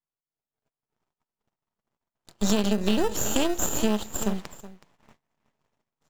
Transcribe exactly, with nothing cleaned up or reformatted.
Я люблю всем сердцем.